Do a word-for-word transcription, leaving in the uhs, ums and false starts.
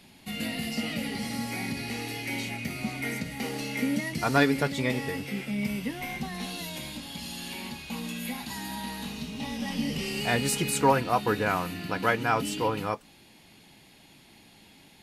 I'm not even touching anything. And just keep scrolling up or down. Like right now it's scrolling up.